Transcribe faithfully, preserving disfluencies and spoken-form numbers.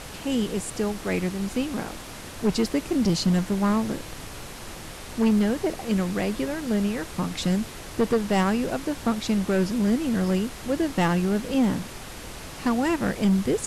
k is still greater than zero, which is the condition of the while loop. We know that in a regular linear function that the value of the function grows linearly with a value of n. However, in this